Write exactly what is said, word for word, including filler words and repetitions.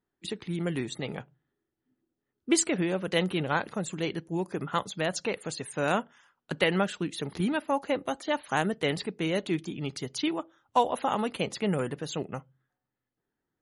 klimaløsninger. Vi skal høre, hvordan Generalkonsulatet bruger Københavns værtskab for C fyrre og Danmarks ry som klimaforkæmper til at fremme danske bæredygtige initiativer over for amerikanske nøglepersoner.